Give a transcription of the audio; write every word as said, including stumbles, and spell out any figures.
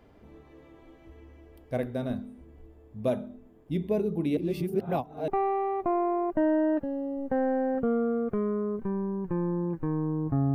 Correct தானே? But இப்போ இருக்கக்கூடிய